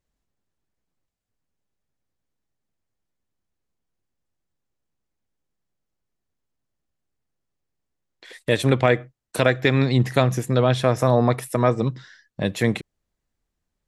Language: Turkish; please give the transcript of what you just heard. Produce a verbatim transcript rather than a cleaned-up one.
Ya şimdi Pike karakterinin intikam sesinde ben şahsen olmak istemezdim. E, çünkü